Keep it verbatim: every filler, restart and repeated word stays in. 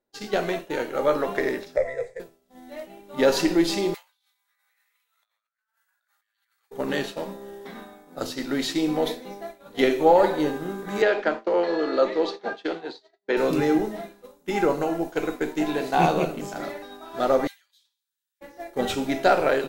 sencillamente a grabar lo que él sabía hacer. Y así lo hicimos. Con eso, así lo hicimos. Llegó y en un día cantó las dos canciones, pero de un tiro, no hubo que repetirle nada ni nada. Maravilloso. Con su guitarra él.